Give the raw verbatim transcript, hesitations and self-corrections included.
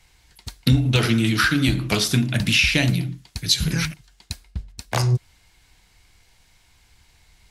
ну, даже не решением, а простым обещанием этих решений.